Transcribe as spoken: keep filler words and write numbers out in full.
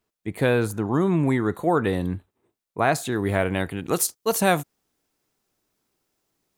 because the room we record in, last year we had an air conditioner. Let's let's have